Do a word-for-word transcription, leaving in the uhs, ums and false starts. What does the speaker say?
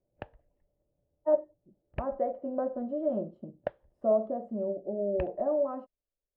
Até que tem bastante gente. Só que assim, o, o, é um, acho